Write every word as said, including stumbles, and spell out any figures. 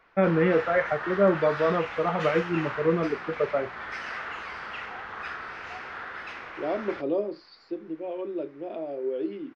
ان هي سايحه كده، وببقى انا بصراحه بعز المكرونه اللي بتبقى سايحه. يا عم خلاص، سيبني بقى اقول لك بقى وعيد.